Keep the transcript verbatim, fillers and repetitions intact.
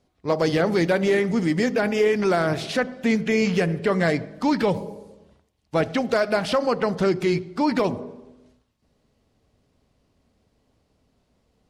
Là bài giảng về Daniel. Quý vị biết Daniel là sách tiên tri dành cho ngày cuối cùng. Và chúng ta đang sống ở trong thời kỳ cuối cùng.